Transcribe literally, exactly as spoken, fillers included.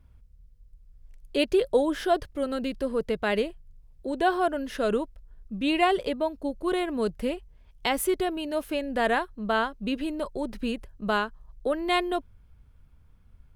এটি ঔষধ প্রণোদিত হতে পারে, উদাহরণস্বরূপ বিড়াল এবং কুকুরের মধ্যে অ্যাসিটামিনোফেন দ্বারা বা বিভিন্ন উদ্ভিদ বা অন্যান্য।